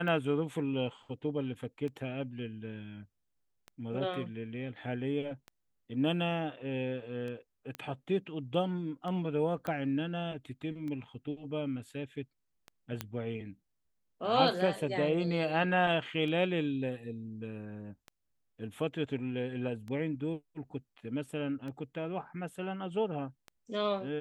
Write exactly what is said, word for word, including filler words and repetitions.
انا ظروف الخطوبه اللي فكيتها قبل ال- مراتي اه. اللي اللي هي الحاليه، ان انا آه، آه، اتحطيت قدام امر واقع ان انا تتم الخطوبه مسافه اسبوعين. اه عارفه، لا صدقيني يعني. انا خلال ال ال الفتره ال- الاسبوعين دول كنت مثلا كنت اروح مثلا ازورها. اه.